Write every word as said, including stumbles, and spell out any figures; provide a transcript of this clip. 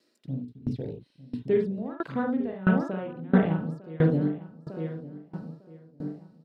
twenty twenty-three. There's more carbon dioxide in our atmosphere than our atmosphere.